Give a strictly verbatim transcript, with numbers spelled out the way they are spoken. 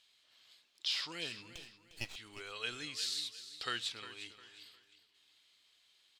trend, if you will, at least personally.